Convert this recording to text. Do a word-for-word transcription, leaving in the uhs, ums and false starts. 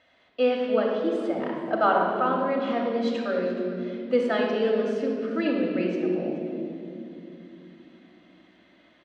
If what he said about our Father in heaven is true, this ideal is supremely reasonable.